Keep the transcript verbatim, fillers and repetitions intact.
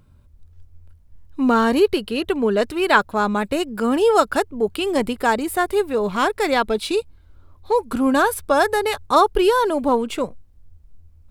મારી ટિકિટ મુલતવી રાખવા માટે ઘણી વખત બુકિંગ અધિકારી સાથે વ્યવહાર કર્યા પછી હું ઘૃણાસ્પદ અને અપ્રિય અનુભવું છું.